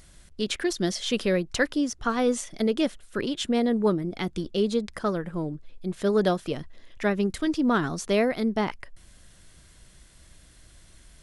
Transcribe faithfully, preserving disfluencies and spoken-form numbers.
Each Christmas, she carried turkeys, pies, and a gift for each man and woman at the Aged Colored Home in Philadelphia, driving twenty miles there and back.